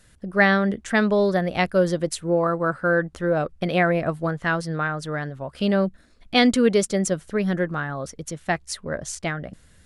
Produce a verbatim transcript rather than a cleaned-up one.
The ground trembled, and the echoes of its roar were heard throughout an area of one thousand miles around the volcano, and to a distance of three hundred miles, its effects were astounding.